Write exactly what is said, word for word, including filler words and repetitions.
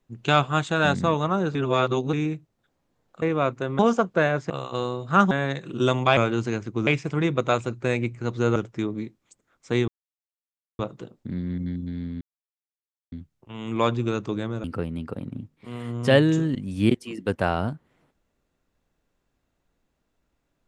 क्या, हाँ शायद ऐसा हम्म। होगा ना, जैसे बात हो गई। सही बात है, हो सकता है ऐसे। अ, हाँ मैं लंबाई वजह से कैसे कुछ ऐसे थोड़ी बता सकते हैं कि सबसे ज्यादा करती होगी। सही बात है। हम्म, लॉजिक गलत हो गया मेरा। कोई नहीं कोई नहीं। हम्म, चल, च- ये चीज़ बता